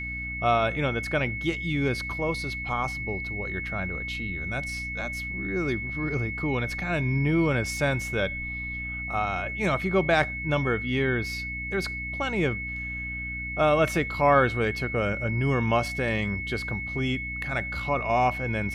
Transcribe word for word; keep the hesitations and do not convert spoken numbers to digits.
uh, you know, that's going to get you as close as possible to what you're trying to achieve. And that's that's really, really cool. And it's kind of new in a sense that, uh, you know, if you go back a number of years, there's plenty of, uh, let's say, cars where they took a, a newer Mustang, just complete, kind of cut off, and then